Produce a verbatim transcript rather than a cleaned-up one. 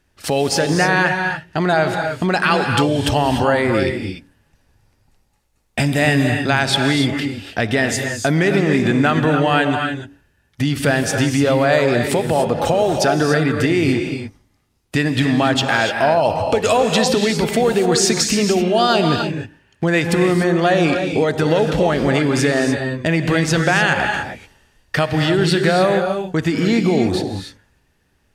Foles said, nah, I'm gonna have, I'm gonna outduel Tom Brady. And then last week, against, admittingly, the number one defense, D V O A in football, the Colts, underrated D, didn't do much at all. But oh, just the week before, they were sixteen to one when they threw him in late, or at the low point when he was in, and he brings him back. A couple years ago with the Eagles,